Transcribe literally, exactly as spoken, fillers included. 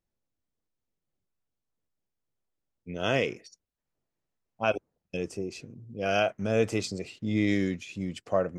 Nice. I love meditation. Yeah, meditation is a huge, huge part of